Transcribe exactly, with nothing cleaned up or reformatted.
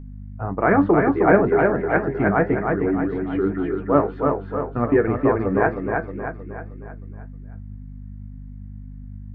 Um, but I also look at the Islanders. That's a team I think I think I think surgery as well. So I don't know if you have any thoughts on that.